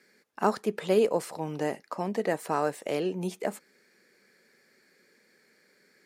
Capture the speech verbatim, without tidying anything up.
Auch die Play-off-Runde konnte der VfL nicht erfolgreich